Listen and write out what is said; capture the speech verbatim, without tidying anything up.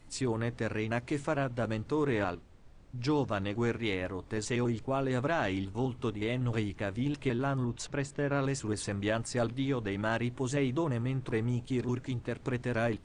azione terrena che farà da mentore al giovane guerriero Teseo, il quale avrà il volto di Henry Cavill, che Lanlutz presterà le sue sembianze al dio dei mari Poseidone, mentre Mickey Rourke interpreterà il